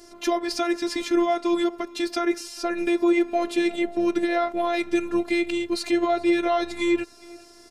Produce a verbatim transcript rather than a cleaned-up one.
चौबीस तारीख से इसकी शुरुआत होगी और पच्चीस तारीख संडे को ये पहुंचेगी बोध गया। वहाँ एक दिन रुकेगी, उसके बाद ये राजगीर